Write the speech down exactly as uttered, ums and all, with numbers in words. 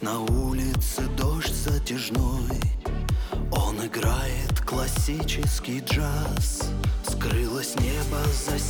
На улице дождь затяжной, он играет классический джаз. Скрылось небо за